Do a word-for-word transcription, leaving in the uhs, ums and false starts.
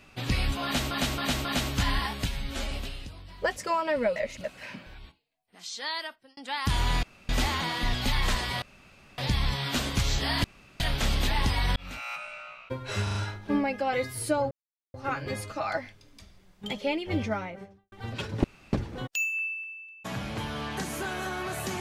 Let's go on a road trip. Now shut up and drive. Shut up and drive. Oh my god, it's so hot in this car. I can't even drive.